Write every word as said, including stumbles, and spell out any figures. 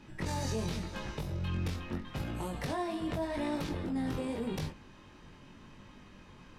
赤いバラを投げる